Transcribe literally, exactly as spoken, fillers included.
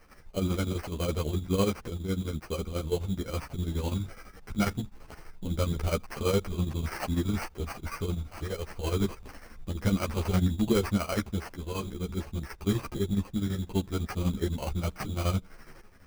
Also wenn das so weiter rund läuft, dann werden wir in zwei, drei Wochen die erste Million knacken und damit Halbzeit unseres Zieles. Das ist schon sehr erfreulich. Man kann einfach sagen, die Buga ist ein Ereignis geworden, über das man spricht, eben nicht nur in Koblenz, sondern eben auch national.